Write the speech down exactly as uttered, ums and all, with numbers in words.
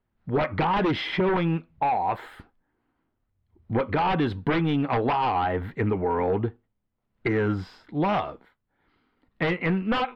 what God is showing off, what God is bringing alive in the world is love. And, and not